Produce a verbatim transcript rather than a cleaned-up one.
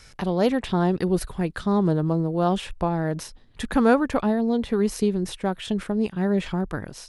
At a later time, it was quite common among the Welsh bards to come over to Ireland to receive instruction from the Irish harpers.